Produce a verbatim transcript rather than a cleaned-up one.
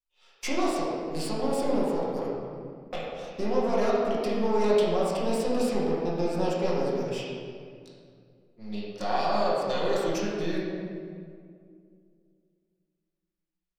Чува се, да съм аз на фарка. Има вариант при три много яки маски не съм да си обърнат, да знаеш коя да избереш. Ми да, в най-добрия случай ти